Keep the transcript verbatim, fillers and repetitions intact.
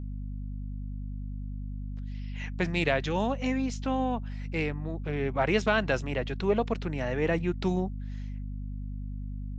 Pues mira, yo he visto eh, mu- eh, varias bandas. Mira, yo tuve la oportunidad de ver a YouTube